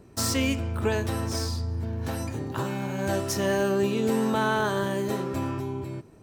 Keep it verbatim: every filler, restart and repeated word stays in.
Secrets, I'll tell you mine.